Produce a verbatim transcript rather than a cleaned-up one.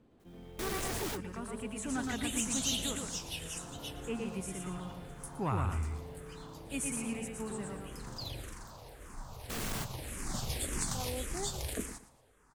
Le cose che ti sono accadute in questi giorni. Egli disse loro: quali? Essi gli risposero: